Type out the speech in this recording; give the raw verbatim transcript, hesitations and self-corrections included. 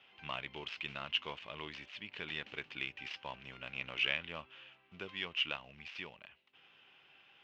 Mariborski nadškof Alojzij Cvikl je pred leti spomnil na njeno željo, da bi odšla v misijone.